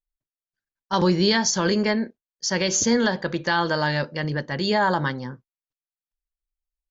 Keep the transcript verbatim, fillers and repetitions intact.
Avui dia Solingen segueix sent la capital de la ganiveteria alemanya.